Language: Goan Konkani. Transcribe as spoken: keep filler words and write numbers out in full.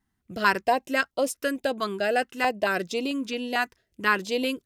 भारतांतल्या अस्तंत बंगालांतल्या दार्जिलिंग जिल्ह्यांत दार्जिलिंग